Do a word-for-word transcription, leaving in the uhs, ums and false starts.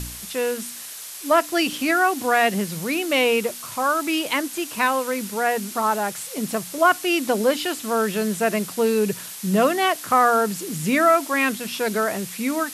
which is luckily Hero Bread has remade carby, empty-calorie bread products into fluffy, delicious versions that include no net carbs, zero grams of sugar, and fewer